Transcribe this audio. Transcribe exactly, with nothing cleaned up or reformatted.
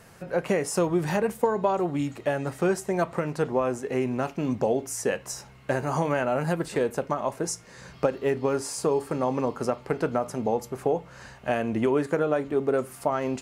Okay, so we've had it for about a week, and the first thing I printed was a nut and bolt set. And oh man, I don't have it here, it's at my office, but it was so phenomenal because I've printed nuts and bolts before, and you always gotta like do a bit of fine